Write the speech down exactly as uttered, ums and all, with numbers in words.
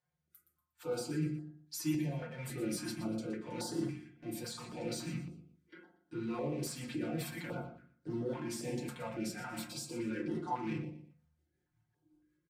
Firstly, C P I influences monetary policy and fiscal policy. The lower the C P I figure, the more incentive governments have to stimulate the economy.